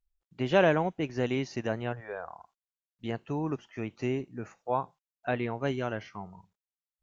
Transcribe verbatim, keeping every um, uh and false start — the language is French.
Déjà la lampe exhalait ses dernières lueurs. Bientôt l'obscurité, le froid, allaient envahir la chambre.